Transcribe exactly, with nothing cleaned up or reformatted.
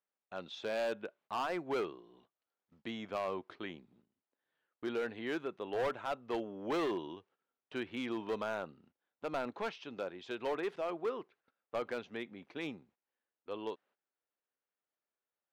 and said, I will, be thou clean. We learn here that the Lord had the will to heal the man. The man questioned that. He said, Lord, if thou wilt, thou canst make me clean. The Lord